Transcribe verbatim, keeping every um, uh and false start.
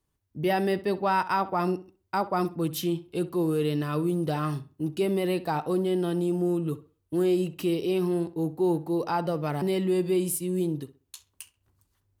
bịa mepekwa akwa mkpuchi ekowere na windo ahụ, nke mere ka onye nọ n'ime ụlọ nwee ike ịhụ okooko adọbara n'elu ebe isi windo.